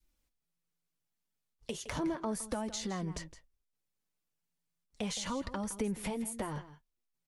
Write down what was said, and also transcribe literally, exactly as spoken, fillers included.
Ich komme aus Deutschland. Er schaut aus dem Fenster.